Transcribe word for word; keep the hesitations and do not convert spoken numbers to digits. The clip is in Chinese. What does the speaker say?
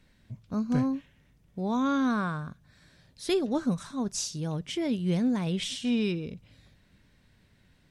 嗯哼，哇，所以我很好奇哦，这原来是